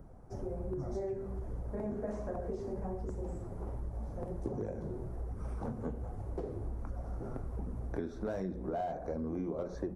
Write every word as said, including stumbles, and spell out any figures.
He was very, very impressed by Krishna consciousness. Yeah. Krishna is black and we worship